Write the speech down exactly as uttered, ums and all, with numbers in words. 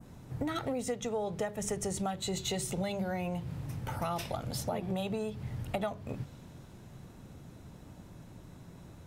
not residual deficits as much as just lingering problems. Like maybe I don't